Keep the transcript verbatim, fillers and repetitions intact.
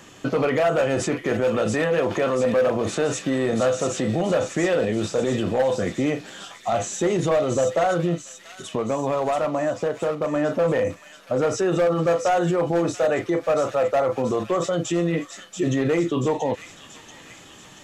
Muito obrigado, a recíproca é verdadeira. Eu quero lembrar a vocês que nesta segunda-feira eu estarei de volta aqui às seis horas da tarde. Esse programa vai ao ar amanhã às sete horas da manhã também. Mas às seis horas da tarde eu vou estar aqui para tratar com o doutor Santini de direito do